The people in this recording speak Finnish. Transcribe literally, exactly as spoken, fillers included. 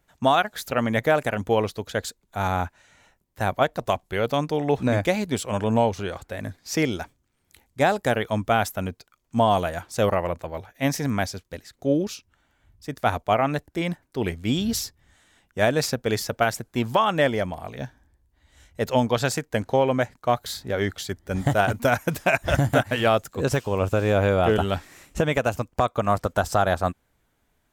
Markströmin ja Kälkärin puolustukseksi ää, tää, vaikka tappioita on tullut, ne. niin kehitys on ollut nousujohteinen, sillä Kälkäri on päästänyt maaleja seuraavalla tavalla. Ensimmäisessä pelissä kuusi, sitten vähän parannettiin, tuli viisi, ja edellisessä pelissä päästettiin vaan neljä maalia. Että onko se sitten kolme, kaksi ja yksi sitten tämä jatku. Ja se kuulostaa ihan hyvältä. Kyllä. Se, mikä tästä on pakko nostaa tässä sarjassa on